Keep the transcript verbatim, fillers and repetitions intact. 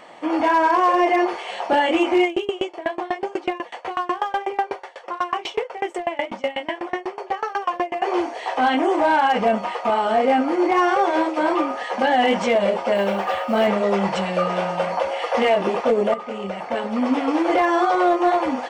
परिगृहीत मनुजाकारम् आश्रित सज्जन मंदारम् अनुवादं पारं रामं भजत मनोज रविकुल तिलकं रामं